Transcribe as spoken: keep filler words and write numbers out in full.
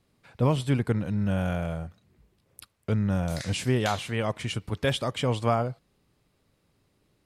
Er was natuurlijk een, een, uh, een, uh, een, sfeer, ja, sfeeractie, een soort protestactie als het ware.